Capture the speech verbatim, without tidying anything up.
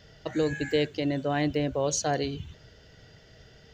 आप लोग भी देख के इन्हें दुआएं दें बहुत सारी।